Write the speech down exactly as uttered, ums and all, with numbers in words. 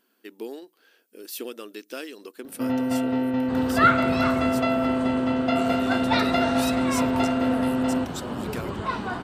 Et bon, euh, si on va dans le détail, on doit quand même faire attention.